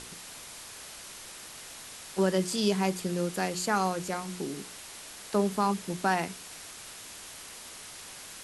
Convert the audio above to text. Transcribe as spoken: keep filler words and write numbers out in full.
我的记忆还停留在《笑傲江湖》《东方不败》